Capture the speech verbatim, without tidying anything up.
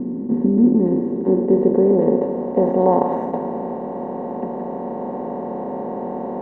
Sweetness of disagreement is lost.